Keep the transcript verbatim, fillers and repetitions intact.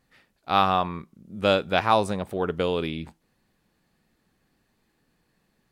um, the the housing affordability